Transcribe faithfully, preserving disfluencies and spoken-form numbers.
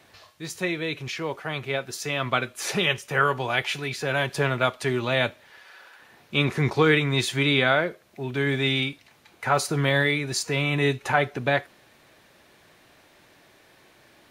This T V can sure crank out the sound, but it sounds terrible actually, so don't turn it up too loud. In concluding this video, we'll do the customary, the standard, take the back